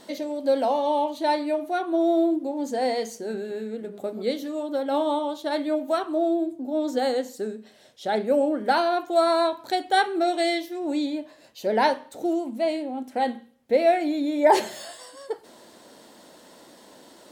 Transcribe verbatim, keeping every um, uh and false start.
Le jour de l'an, j'allions voir mon gonzesse. Le premier jour de l'an, j'allions voir mon gonzesse. J'allions la voir prête à me réjouir. Je la trouvais en train de périr.